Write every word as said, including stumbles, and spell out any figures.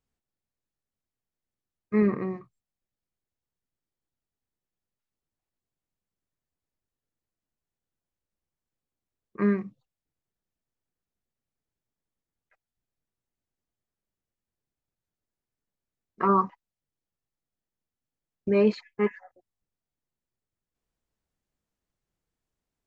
امم. امم. اه. ماشي حلو.